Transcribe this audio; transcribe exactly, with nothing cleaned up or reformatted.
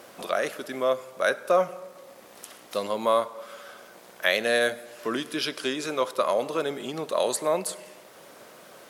Reich wird immer weiter. Dann haben wir eine politische Krise nach der anderen im In- und Ausland.